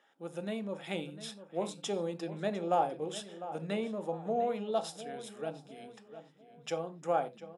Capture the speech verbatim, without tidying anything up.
With the name of Haynes was joined in many libels the name of a more illustrious renegade, John Dryden.